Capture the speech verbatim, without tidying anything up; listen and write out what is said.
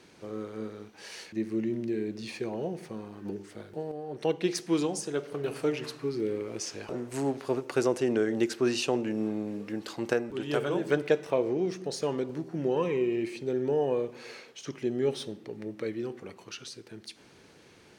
Euh, des volumes différents. Enfin, bon, enfin, en, en tant qu'exposant, c'est la première fois que j'expose à Serres. Vous pr- présentez une, une exposition d'une, d'une trentaine de oui, tableaux. Il y a vingt-quatre travaux. Je pensais en mettre beaucoup moins et finalement, euh, surtout que les murs sont bon, pas évidents pour l'accrochage, c'était un petit peu.